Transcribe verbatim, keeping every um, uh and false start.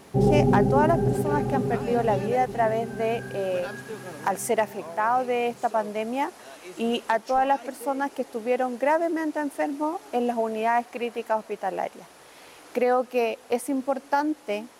A todas las personas que han perdido la vida a través de, eh, al ser afectados de esta pandemia y a todas las personas que estuvieron gravemente enfermos en las unidades críticas hospitalarias. Creo que es importante